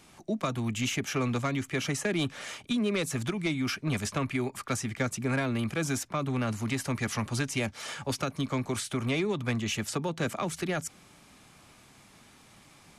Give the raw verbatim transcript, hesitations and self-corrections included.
Upadł dziś przy lądowaniu w pierwszej serii i Niemiec w drugiej już nie wystąpił. W klasyfikacji generalnej imprezy spadł na dwudziestą pierwszą pozycję. Ostatni konkurs turnieju odbędzie się w sobotę w austriackim